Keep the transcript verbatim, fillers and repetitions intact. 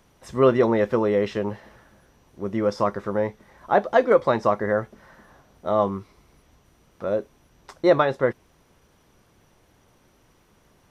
It's really the only affiliation with U S soccer for me. I, I grew up playing soccer here. Um, but, yeah, my inspiration.